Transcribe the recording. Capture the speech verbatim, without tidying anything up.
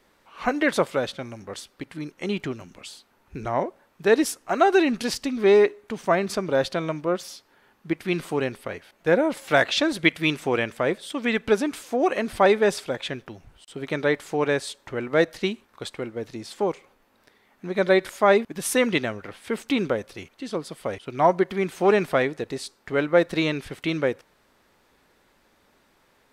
hundreds of rational numbers between any two numbers. Now there is another interesting way to find some rational numbers between four and five. There are fractions between four and five, so we represent four and five as fraction two. So we can write four as twelve by three, because twelve by three is four. And we can write five with the same denominator, fifteen by three, which is also five. So now between four and five, that is twelve by three and fifteen by three.